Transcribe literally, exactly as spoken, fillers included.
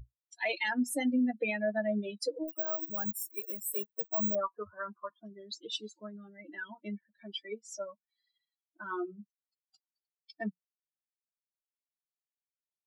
I am sending the banner that I made to Olga once it is safe to send mail to her. Unfortunately, there's issues going on right now in her country, so um, I'm